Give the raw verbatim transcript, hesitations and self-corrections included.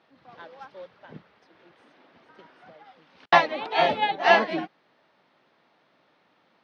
have restored back to its state station.